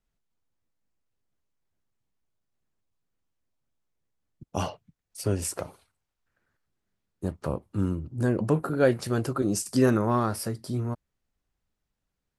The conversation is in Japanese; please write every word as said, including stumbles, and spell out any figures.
あ、そうですか。やっぱ、うん。なんか僕が一番特に好きなのは、最近は、